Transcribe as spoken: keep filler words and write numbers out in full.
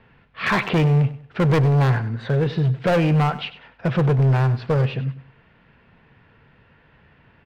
hacking Forbidden Lands. So this is very much a Forbidden Lands version.